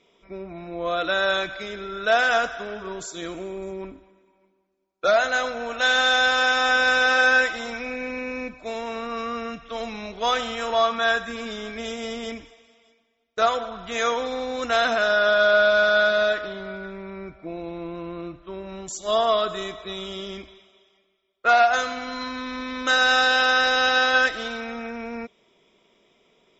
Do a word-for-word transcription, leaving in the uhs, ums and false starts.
ولكن لا تبصرون فلولا إن كنتم غير مدينين ترجعونها إن كنتم صادقين فأما